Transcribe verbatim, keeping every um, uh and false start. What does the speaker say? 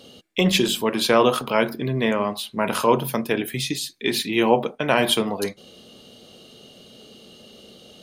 Inches worden zelden gebruikt in het Nederlands, maar de grootte van televisies is hierop een uitzondering.